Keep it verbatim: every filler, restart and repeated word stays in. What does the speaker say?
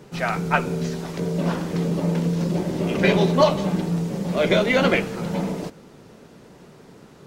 Out. He fables not. I hear the enemy.